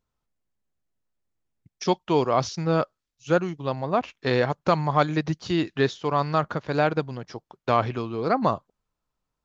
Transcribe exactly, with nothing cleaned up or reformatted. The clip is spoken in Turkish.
Çok doğru. Aslında güzel uygulamalar. E, hatta mahalledeki restoranlar, kafeler de buna çok dahil oluyorlar ama